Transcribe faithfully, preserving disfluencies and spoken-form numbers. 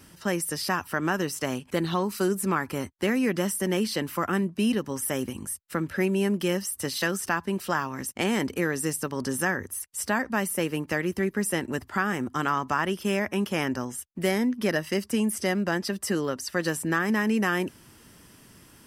place to shop for Mother's Day than Whole Foods Market. They're your destination for unbeatable savings, from premium gifts to show-stopping flowers and irresistible desserts. Start by saving thirty-three percent with Prime on all body care and candles. Then get a fifteen-stem bunch of tulips for just nine ninety-nine.